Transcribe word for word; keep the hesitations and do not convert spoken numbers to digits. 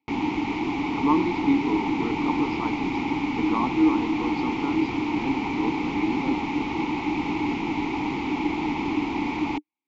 Among these people were a couple of cyclists, the gardener I employed sometimes, and Lord